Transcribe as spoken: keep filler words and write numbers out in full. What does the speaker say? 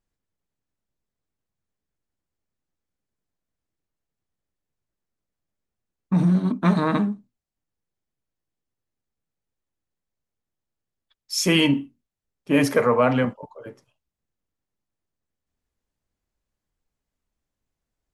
Ujú, ujú. Sí, tienes que robarle un poco de ti.